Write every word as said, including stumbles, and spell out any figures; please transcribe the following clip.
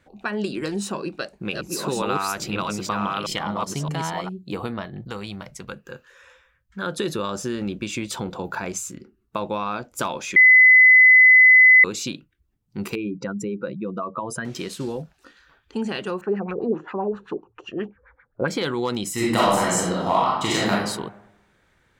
班里人手一本，没错啦，请老师帮忙一下，老师应该也会蛮乐意买这本的。那最主要是你必须从头开始，包括找学游戏，你可以将这一本用到高三结束哦。听起来就非常的物超所值。而且如果你是高三生的话，就像刚才说，